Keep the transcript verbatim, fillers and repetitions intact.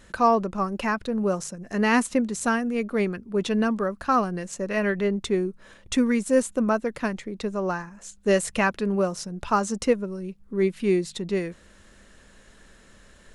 called upon Captain Wilson and asked him to sign the agreement which a number of colonists had entered into to resist the mother country to the last. This Captain Wilson positively refused to do.